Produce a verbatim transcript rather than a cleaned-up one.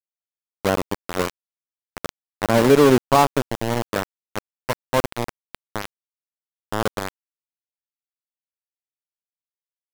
And I literally processed the internet.